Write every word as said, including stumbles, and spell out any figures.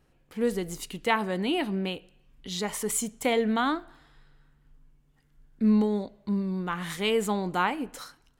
plus de difficultés à revenir, mais j'associe tellement mon, ma raison d'être